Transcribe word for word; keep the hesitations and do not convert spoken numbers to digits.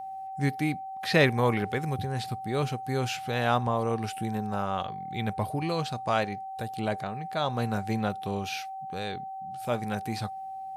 Διότι ξέρουμε όλοι, ρε παιδί μου, ότι είναι ένας ηθοποιός ο οποίος ε, άμα ο ρόλος του είναι να είναι παχουλός θα πάρει τα κιλά κανονικά, άμα είναι αδύνατος ε, θα δυνατήσει